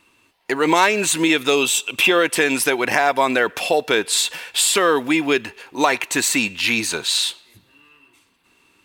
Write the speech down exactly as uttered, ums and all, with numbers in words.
It reminds me of those Puritans that would have on their pulpits, "Sir, we would like to see Jesus."